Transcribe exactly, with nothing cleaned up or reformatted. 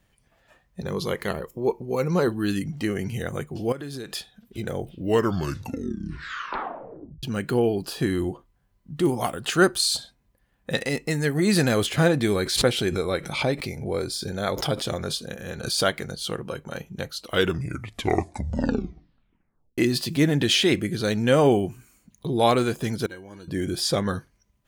And I was like, all right, what, what am I really doing here? Like, what is it, you know, what are my goals? It's my goal to do a lot of trips. And, and the reason I was trying to do, like, especially the, like, the hiking was, and I'll touch on this in a second, it's sort of like my next item here to talk about, is to get into shape, because I know a lot of the things that I want to do this summer